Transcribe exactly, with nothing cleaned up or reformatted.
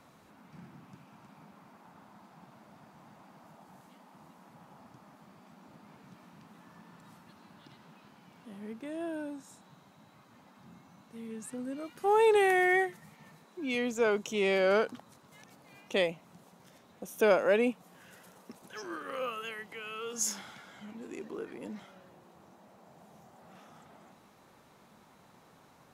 There it goes. There's the little pointer. You're so cute. Okay, let's throw it. Ready? Oh, there it goes. Into the oblivion.